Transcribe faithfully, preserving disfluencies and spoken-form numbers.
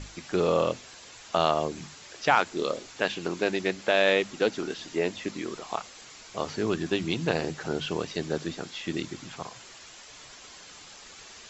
一个呃价格，但是能在那边待比较久的时间去旅游的话，啊、呃，所以我觉得云南可能是我现在最想去的一个地方。